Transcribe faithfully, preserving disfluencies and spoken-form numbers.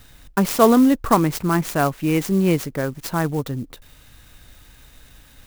I solemnly promised myself years and years ago that I wouldn't.